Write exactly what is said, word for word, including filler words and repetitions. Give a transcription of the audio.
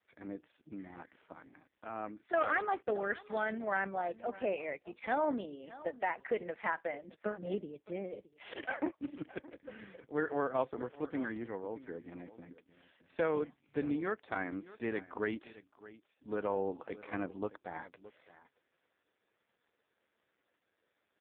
and it's not fun. Um, so I'm like the worst one where I'm like, okay, Eric, you tell me that that couldn't have happened, but maybe it did. we're, we're also, we're flipping our usual roles here again, I think. So the New York Times did a great little, like, kind of look back.